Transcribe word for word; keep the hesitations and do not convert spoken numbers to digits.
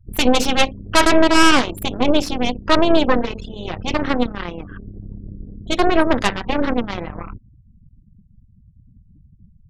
สิ่งมีชีวิตก็เล่นไม่ได้สิ่งไม่มีชีวิตก็ไม่มีบนเวทีอ่ะพี่ต้องทำยังไงอ่ะพี่ก็ไม่รู้เหมือนกันนะพี่ต้องทำยังไงแล้วอ่ะ